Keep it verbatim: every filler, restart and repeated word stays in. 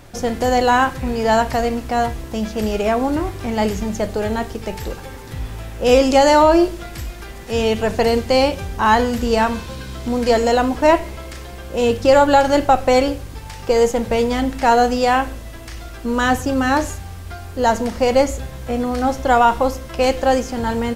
Docente de la Unidad Académica de Ingeniería uno en la licenciatura en Arquitectura. El día de hoy, eh, referente al Día Mundial de la Mujer, eh, quiero hablar del papel que desempeñan cada día más y más las mujeres en unos trabajos que tradicionalmente